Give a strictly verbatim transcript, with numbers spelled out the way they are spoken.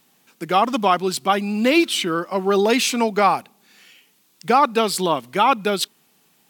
the God of the Bible, is by nature a relational God. God does love. God does